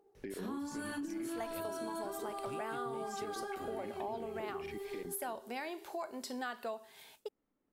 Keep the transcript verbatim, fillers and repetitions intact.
Flex those muscles like around your support, all around. So very important to not go